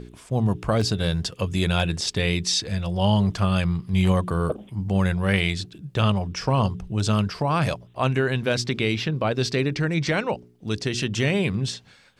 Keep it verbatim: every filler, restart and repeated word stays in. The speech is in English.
former president of the United States and a longtime New Yorker born and raised, Donald Trump, was on trial under investigation by the state attorney general. Letitia James